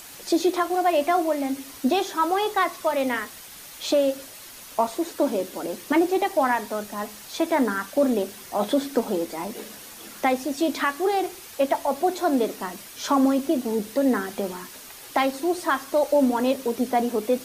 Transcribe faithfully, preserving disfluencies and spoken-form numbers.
শ্রী শ্রী ঠাকুর আবার এটাও বললেন যে সময়ে কাজ করে না সে অসুস্থ হয়ে পড়ে, মানে যেটা করার দরকার সেটা না করলে অসুস্থ হয়ে যায়। তাই শ্রী শ্রী ঠাকুরের এটা অপছন্দের কাজ, সময়কে গুরুত্ব না দেওয়া। তাই সুস্বাস্থ্য ও মনের অধিকারী হতে